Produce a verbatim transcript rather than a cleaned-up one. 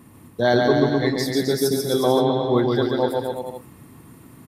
The album ends with a sing-along version of